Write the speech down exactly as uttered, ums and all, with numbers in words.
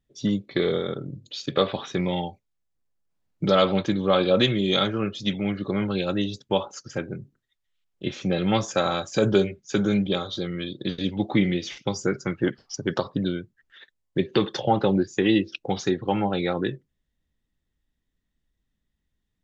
pratique, euh, c'est pas forcément dans la volonté de vouloir regarder, mais un jour, je me suis dit, bon, je vais quand même regarder, juste voir ce que ça donne. Et finalement, ça, ça donne, ça donne bien. J'aime, j'ai beaucoup aimé. Je pense que ça, ça me fait, ça fait partie de mes top trois en termes de séries et je conseille vraiment à regarder.